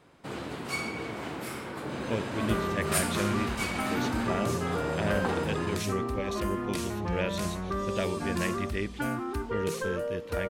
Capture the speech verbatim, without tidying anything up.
But we need to take action. We need to put in place a plan. And if there's a request, a proposal from residents that that would be a ninety day plan, where if the, the tank